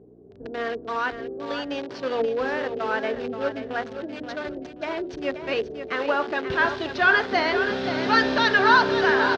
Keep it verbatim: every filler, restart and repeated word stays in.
the man of God, lean into the Word of God as you would and bless him. Stand to your feet and welcome Pastor Jonathan Fontanarrosa.